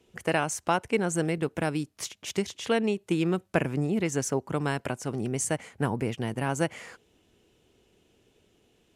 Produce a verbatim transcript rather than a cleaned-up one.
která zpátky na Zemi dopraví čtyřčlenný tým první ryze soukromé pracovní mise na oběžné dráze.